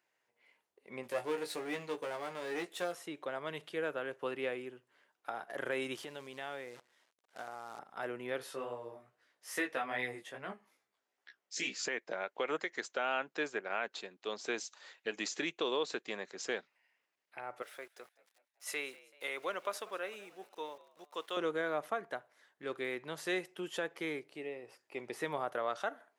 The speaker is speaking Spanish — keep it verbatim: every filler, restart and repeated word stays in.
Mientras voy resolviendo con la mano derecha, sí, con la mano izquierda tal vez podría ir a, redirigiendo mi nave a, al universo Z, me habías dicho, ¿no? Sí, Z. Acuérdate que está antes de la H, entonces el distrito doce tiene que ser. Ah, perfecto. Sí, eh, bueno, paso por ahí y busco, busco todo lo que haga falta. Lo que no sé es tú ya que quieres que empecemos a trabajar.